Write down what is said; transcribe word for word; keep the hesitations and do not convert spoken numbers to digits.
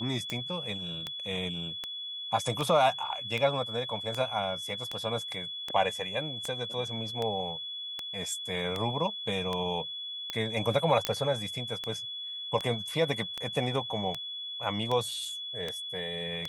un instinto, el, el, hasta incluso a- a- llegas a tener confianza a ciertas personas que parecerían ser de todo ese mismo este rubro, pero que encontrar como las personas distintas, pues, porque fíjate que he tenido como amigos, este,